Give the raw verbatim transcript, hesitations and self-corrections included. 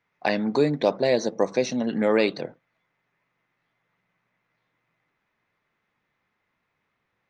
I am going to apply as a professional narrator.